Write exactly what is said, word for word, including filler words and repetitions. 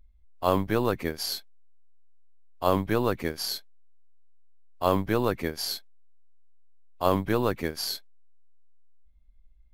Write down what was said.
umbilicus, umbilicus, umbilicus, umbilicus.